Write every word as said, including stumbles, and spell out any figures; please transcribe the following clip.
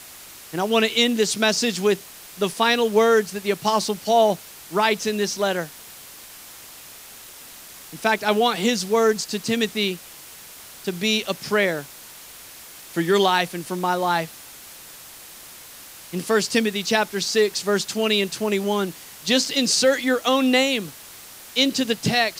And I want to end this message with the final words that the Apostle Paul writes in this letter. In fact, I want his words to Timothy to be a prayer for your life and for my life. In First Timothy chapter six, verse twenty and twenty-one, just insert your own name into the text